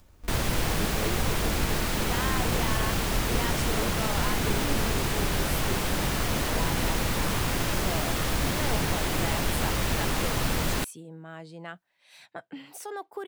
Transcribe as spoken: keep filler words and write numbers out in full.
Si immagina. Ma sono curiosa